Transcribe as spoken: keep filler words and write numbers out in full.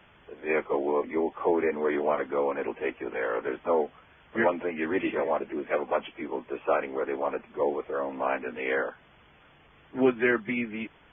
the vehicle will, you'll code in where you want to go and it'll take you there. There's no, the one thing you really don't want to do is have a bunch of people deciding where they wanted to go with their own mind in the air. Would there be the